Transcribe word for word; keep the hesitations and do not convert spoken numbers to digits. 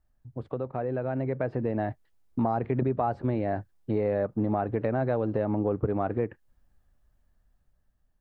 उसको तो खाली लगाने के पैसे देना है। मार्केट भी पास में ही है। ये अपनी मार्केट है ना, क्या बोलते हैं, मंगोलपुरी मार्केट।